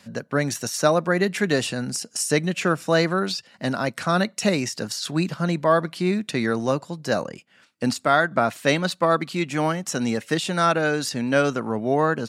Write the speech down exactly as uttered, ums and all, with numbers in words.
that brings the celebrated traditions, signature flavors, and iconic taste of Sweet Honey Barbecue to your local deli. Inspired by famous barbecue joints and the aficionados who know the reward is